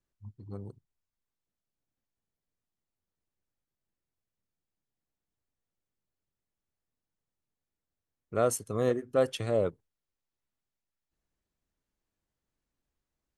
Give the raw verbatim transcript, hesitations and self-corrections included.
لا ستة ثمانية دي بتاعت شهاب.